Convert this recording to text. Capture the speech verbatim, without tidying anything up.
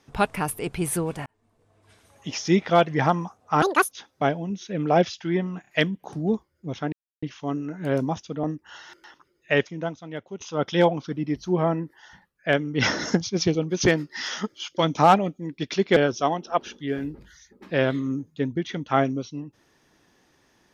Podcast-Episode. Ich sehe gerade, wir haben einen Gast bei uns im Livestream, M Q, wahrscheinlich von äh, Mastodon. Äh, vielen Dank, Sonja. Kurz zur Erklärung für die, die zuhören. Ähm, es ist hier so ein bisschen spontan und ein Geklicke Sounds abspielen, ähm, den Bildschirm teilen müssen.